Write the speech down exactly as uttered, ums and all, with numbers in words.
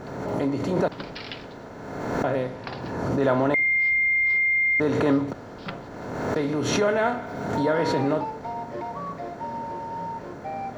en distintas de, de la moneda, del que se ilusiona y a veces no